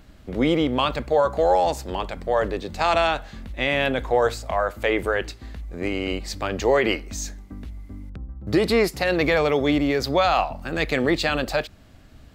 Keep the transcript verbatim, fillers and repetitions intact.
weedy Montipora corals, Montipora digitata, and of course our favorite, the Spongioides. Digis tend to get a little weedy as well, and they can reach out and touch